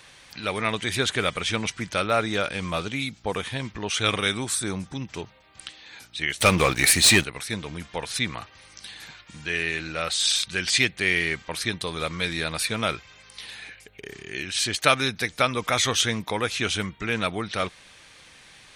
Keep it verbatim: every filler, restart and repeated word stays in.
La buena noticia es que la presión hospitalaria en Madrid, por ejemplo, se reduce un punto, sigue estando al diecisiete por ciento, muy por encima de las, del siete por ciento de la media nacional. Eh, se está detectando casos en colegios en plena vuelta al